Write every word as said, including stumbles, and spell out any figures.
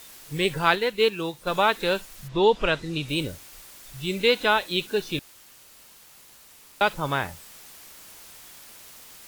मेघालय दे लोकसभा च दो प्रतिनिधि न, जिं'दे चा इक शिलांग थमां ऐ।